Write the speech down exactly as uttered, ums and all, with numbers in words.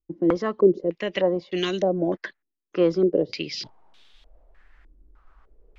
refereix al concepte tradicional de mot, que és imprecís.